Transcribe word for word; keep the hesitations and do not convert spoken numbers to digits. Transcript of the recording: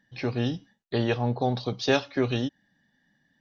Curie et y rencontre Pierre Curie.